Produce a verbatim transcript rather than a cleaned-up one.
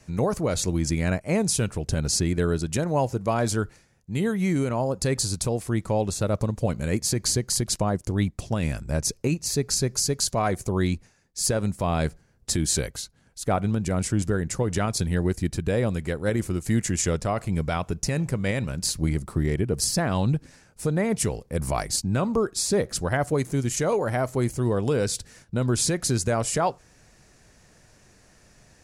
Northwest Louisiana, and Central Tennessee. There is a Gen Wealth advisor near you, and all it takes is a toll-free call to set up an appointment. eight six six, six five three, P L A N. That's eight six six, six five three, seven five two six. Scott Inman, John Shrewsbury, and Troy Johnson here with you today on the Get Ready for the Future show, talking about the Ten Commandments we have created of sound financial advice. Number six, we're halfway through the show. We're halfway through our list. Number six is thou shalt